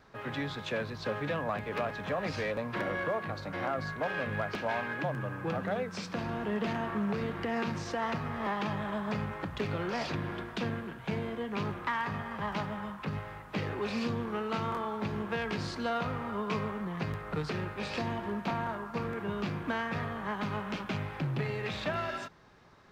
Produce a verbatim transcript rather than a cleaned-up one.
The producer chose it, so if you don't like it, write to Johnny Feeling, Broadcasting House, London, West one, London, well, okay? It started out and we're down south. Took a left turn and headed on out. It was moving along very slow now, cause it was driving by word of mouth.